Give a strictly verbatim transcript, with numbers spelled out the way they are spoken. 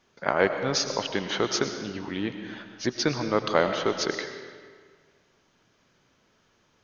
Ereignis auf den vierzehnten Juli siebzehnhundertdreiundvierzig.